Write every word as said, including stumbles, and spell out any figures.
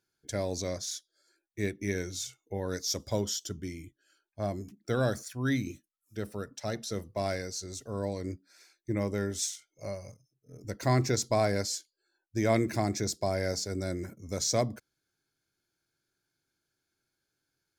tells us it is, or it's supposed to be. Um, there are three different types of biases, Earl, and, you know, there's uh, the conscious bias, the unconscious bias, and then the subconscious.